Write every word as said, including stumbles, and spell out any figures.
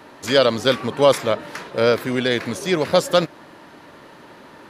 زيارة مازالت متواصلة في ولاية مستير وخاصة